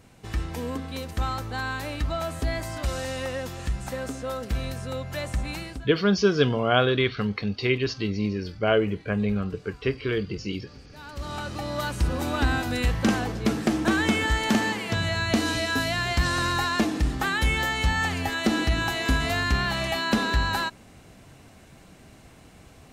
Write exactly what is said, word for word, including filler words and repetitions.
O que falta em você sou eu, seu sorriso preciso. Differences in mortality from contagious diseases vary depending on the particular disease.